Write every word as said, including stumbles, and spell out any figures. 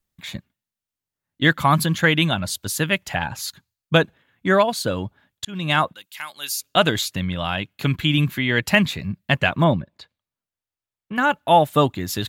You're concentrating on a specific task, but you're also tuning out the countless other stimuli competing for your attention at that moment. Not all focus is